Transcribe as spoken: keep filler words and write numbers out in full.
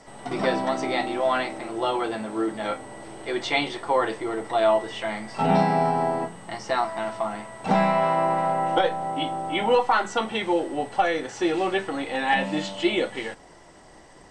because once again, you don't want anything lower than the root note. It would change the chord if you were to play all the strings, and it sounds kind of funny. But you, you will find some people will play the C a little differently and add this G up here.